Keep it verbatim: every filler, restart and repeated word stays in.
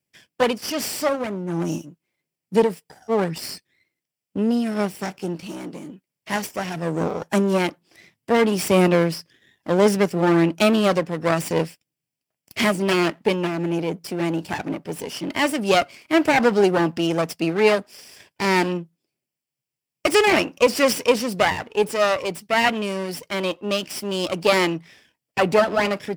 But it's just so annoying that, of course, Neera fucking Tanden has to have a role. And yet, Bernie Sanders, Elizabeth Warren, any other progressive has not been nominated to any cabinet position as of yet, and probably won't be, let's be real. Um, it's annoying. It's just, it's just bad. It's a, it's bad news, and it makes me, again, I don't want to